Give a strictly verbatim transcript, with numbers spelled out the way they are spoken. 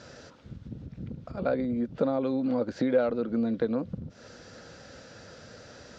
అలాగే ఈ విత్తనాలు మాకు సీడ్ ఆడ దొరికిందంటేను